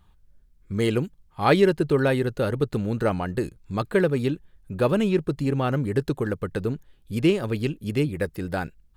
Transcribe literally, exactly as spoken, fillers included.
மேலும், ஆயிரத்து தொள்ளாயிரத்து அறுபத்து மூன்றாம் ஆண்டு மக்களவையில் கவனஈர்ப்பு தீர்மானம் எடுத்துக் கொள்ளப்பட்டதும் இதே அவையில் இதே இடத்தில்தான்.